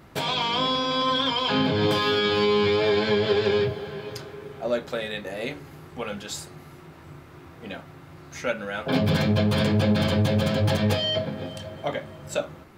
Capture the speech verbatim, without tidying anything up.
I like playing in A when I'm just, you know, shredding around. Okay, so